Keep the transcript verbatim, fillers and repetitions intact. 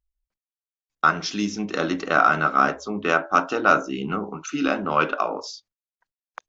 Anschließend erlitt er eine Reizung der Patellasehne und fiel erneut aus.